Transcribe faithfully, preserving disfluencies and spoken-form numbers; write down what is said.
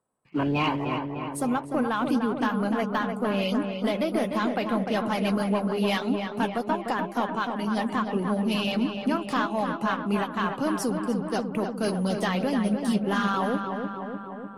สำหรับคนลาวที่อยู่ต่างเมืองและต่างแขวงและได้เดินทางไปท่องเที่ยวภายในเมืองวังเวียงผัดบ่ต้องการเข้าพักในเรือนพักหรือโรงแรมย้อนค่าห้องพักมีราคาเพิ่มสูงขึ้นเกือบทุกครึ่งเมื่อจ่ายด้วยเงินกีบลาว